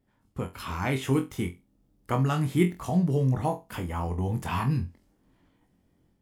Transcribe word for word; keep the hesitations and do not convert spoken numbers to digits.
เพื่อขายชุดที่กำลังฮิตของวงร็อกเขย่าดวงจันทร์